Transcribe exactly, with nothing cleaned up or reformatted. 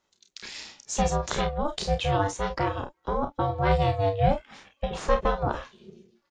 Ces entraînements, qui durent cinq heures, ont en moyenne lieu une fois par mois.